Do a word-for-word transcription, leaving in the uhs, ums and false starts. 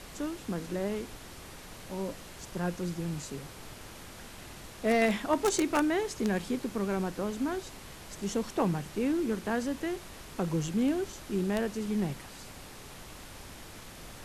μας λέει ο Στράτος Διονυσίου. Ε, όπως είπαμε στην αρχή του προγραμματός μας, στις οκτώ Μαρτίου γιορτάζεται παγκοσμίως η ημέρα της γυναίκας.